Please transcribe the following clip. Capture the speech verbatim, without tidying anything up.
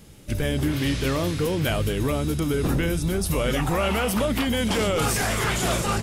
Japan to meet their uncle, now they run a delivery business, fighting crime as monkey ninjas.